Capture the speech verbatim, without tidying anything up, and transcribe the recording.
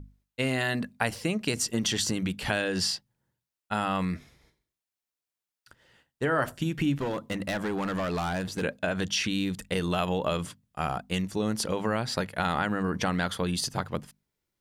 And I think it's interesting because um, there are a few people in every one of our lives that have achieved a level of uh, influence over us. Like uh, I remember John Maxwell used to talk about the